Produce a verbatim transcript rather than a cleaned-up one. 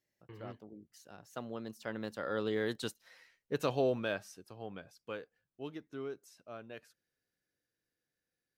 throughout mm-hmm. the weeks. Uh, some women's tournaments are earlier. It just, it's a whole mess. It's a whole mess, but we'll get through it uh, next